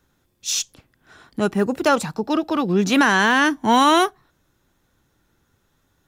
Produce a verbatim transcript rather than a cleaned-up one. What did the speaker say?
쉿, 너 배고프다고 자꾸 꾸룩꾸룩 울지 마. 어?